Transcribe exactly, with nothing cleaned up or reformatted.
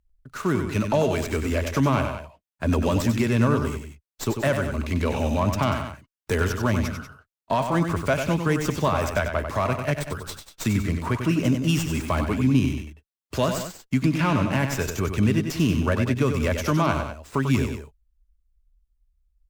The crew can always go the extra mile, and the ones who get in early, so everyone can go home on time. There's Grainger, offering professional-grade supplies backed by product experts, so you can quickly and easily find what you need. Plus, you can count on access to a committed team ready to go the extra mile for you.